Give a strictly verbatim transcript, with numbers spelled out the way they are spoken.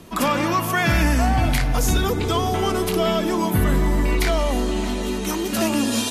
Call you a friend. I said I don't wanna call you a friend. No, you got me thinking.